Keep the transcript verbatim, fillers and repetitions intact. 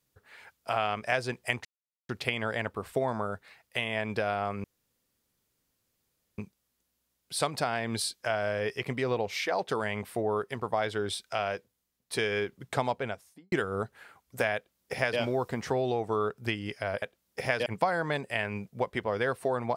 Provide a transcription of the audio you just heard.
um, as an entertainer and a performer. And um, sometimes uh, it can be a little sheltering for improvisers uh, to come up in a theater that has yeah. more control over the uh, has yeah. environment and what people are there for and what